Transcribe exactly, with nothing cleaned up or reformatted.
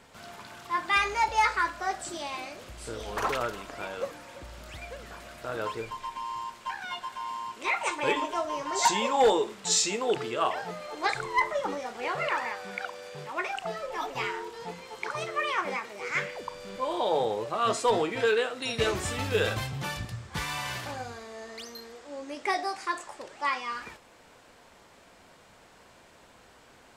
爸爸那边好多钱。对，我们就要离开了。大家聊天。哎，奇诺奇诺比奥。我说不要不要不要不要不要，我这不要不要，我这不要不要不要。哦，他要送我月亮力量之月。呃，我没看到他的口袋呀。